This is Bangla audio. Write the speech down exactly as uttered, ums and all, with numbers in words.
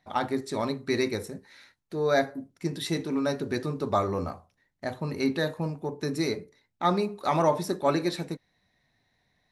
আগের চেয়ে অনেক বেড়ে গেছে। তো এক কিন্তু সেই তুলনায় তো বেতন তো বাড়লো না। এখন এইটা এখন করতে যে আমি আমার অফিসের কলিগের সাথে